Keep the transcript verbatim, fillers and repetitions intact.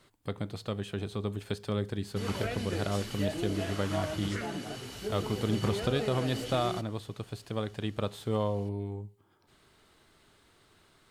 Pak mi to z toho vyšlo, že jsou to buď festivaly, které se buď jako odehrály v tom městě, využívají nějaký kulturní prostory toho města, anebo jsou to festivaly, které pracují